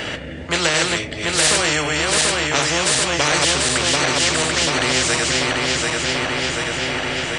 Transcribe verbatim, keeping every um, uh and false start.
me leve, me leve, sou eu, eu, sou eu, a voz baixo do